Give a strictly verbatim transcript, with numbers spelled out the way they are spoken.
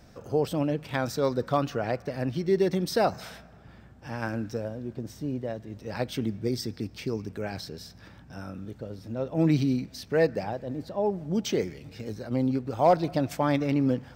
horse owner canceled the contract, and he did it himself. And uh, you can see that it actually basically killed the grasses, um, because not only he spread that, and it's all wood shaving. It's, I mean, you hardly can find any